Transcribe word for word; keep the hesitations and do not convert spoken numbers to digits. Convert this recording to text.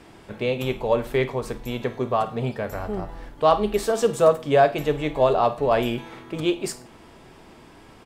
हैं कि ये कॉल फेक हो सकती है जब कोई बात नहीं कर रहा था, तो आपने किस तरह से ऑब्जर्व किया कि जब ये कॉल आपको आई कि ये इस